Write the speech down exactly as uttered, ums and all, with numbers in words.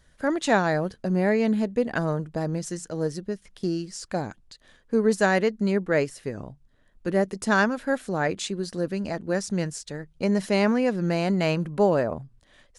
From a child, Marion had been owned by Missus Elizabeth Key Scott, who resided near Braceville, but at the time of her flight she was living at Westminster in the family of a man named Boyle.